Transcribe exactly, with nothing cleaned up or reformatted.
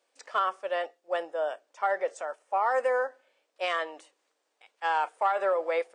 confident when the targets are farther and uh, farther away from